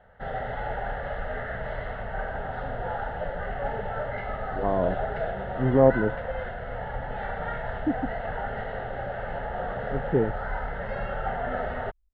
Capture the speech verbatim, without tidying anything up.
Wow. Unglaublich. Okay.